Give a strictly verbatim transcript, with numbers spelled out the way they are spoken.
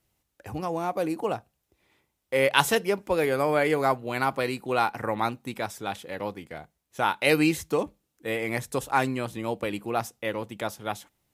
es una buena película. Eh, hace tiempo que yo no veía una buena película romántica slash erótica. O sea, he visto eh, en estos años, you know, películas eróticas slash